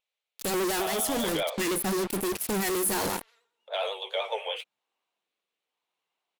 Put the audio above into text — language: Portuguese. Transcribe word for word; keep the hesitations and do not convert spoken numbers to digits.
Que é o lugar mais romântico. Ele falou que tem que finalizar lá. Ah, no lugar romântico.